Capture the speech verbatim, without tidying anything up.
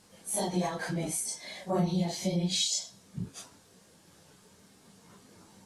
said the alchemist when he had finished.